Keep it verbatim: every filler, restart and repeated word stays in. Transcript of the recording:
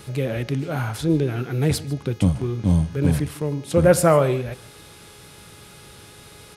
Okay, I tell you, ah, I've seen a, a nice book that you uh, will uh, benefit uh, from. So uh, that's how I. I